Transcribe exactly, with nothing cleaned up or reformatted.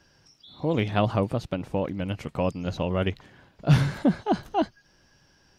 Holy hell, how have I spent forty minutes recording this already?